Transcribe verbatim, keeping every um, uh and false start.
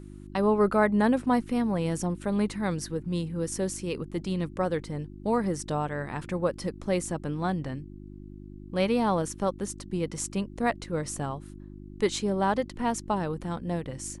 I will regard none of my family as on friendly terms with me who associate with the Dean of Brotherton or his daughter after what took place up in London." Lady Alice felt this to be a distinct threat to herself, but she allowed it to pass by without notice.